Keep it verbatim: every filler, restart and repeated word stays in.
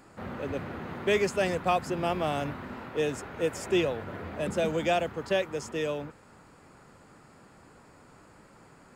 The biggest thing that pops in my mind is it's steel, and so we got to protect the steel.